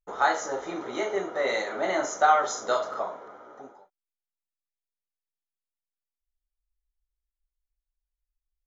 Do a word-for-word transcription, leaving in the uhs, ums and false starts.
Hai să fim prieteni pe romanian stars dot com.